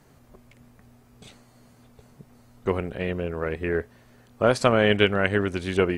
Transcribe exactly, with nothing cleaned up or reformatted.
go ahead and aim in right here. Last time I aimed in right here with the G W